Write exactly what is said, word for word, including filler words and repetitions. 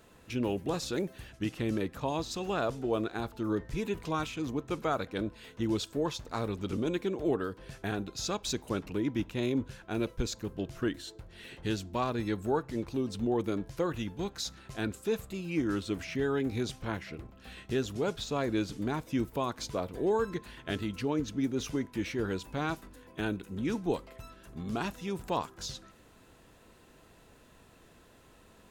Original Blessing became a cause célèbre when, after repeated clashes with the Vatican, he was forced out of the Dominican order and subsequently became an Episcopal priest. His body of work includes more than thirty books and fifty years of sharing his passion. His website is matthew fox dot org, and he joins me this week to share his path and new book, Matthew Fox.